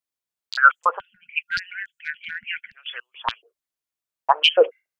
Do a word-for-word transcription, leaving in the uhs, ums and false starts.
Las cosas principales que hacía años que no se usan. También los